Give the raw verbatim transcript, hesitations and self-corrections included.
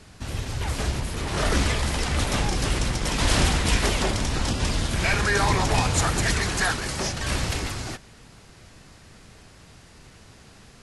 Enemy Autobots are taking damage.